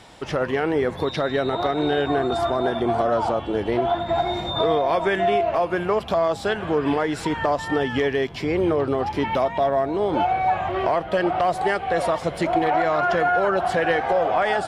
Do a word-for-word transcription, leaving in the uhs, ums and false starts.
Քոչարյանը եւ քոչարյանականներն են սպանել իմ հարազատներին։ Ավելի ավելորդ ասել, որ մայիսի տասներեքին Նոր-Նորքի դատարանում արդեն տասնյակ տեսախցիկների առջև օրը ցերեկով այս